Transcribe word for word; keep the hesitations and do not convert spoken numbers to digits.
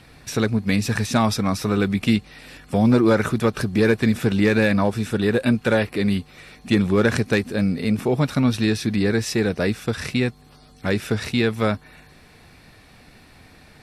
Sal ek met mense gesels en dan sal hulle bietjie wonder oor goed wat gebeur het in die verlede en half die verlede intrek in die teenwoordige tyd in. En vanoggend gaan ons lees hoe die Here sê dat hy vergeet, hy vergewe,